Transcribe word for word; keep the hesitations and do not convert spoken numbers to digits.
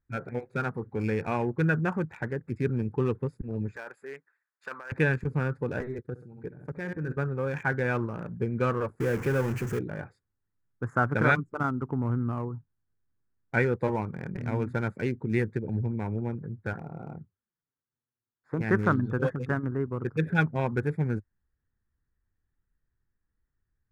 كانت أول سنة في الكلية آه، وكنا بناخد حاجات كتير من كل قسم ومش عارف إيه، عشان بعد كده نشوف هندخل أي قسم وكده، فكانت بالنسبة لنا اللي هو إيه حاجة يالّا بنجرّب فيها كده ونشوف إيه اللي هيحصل. بس على فكرة أول تمام؟ سنة عندكم مهمة أوي. أيوه طبعًا، يعني أول إمم. سنة في أي كلية بتبقى مهمة عمومًا، أنت عشان يعني تفهم اللي أنت هو داخل إيه، تعمل إيه برضه. بتفهم آه، بتفهم إز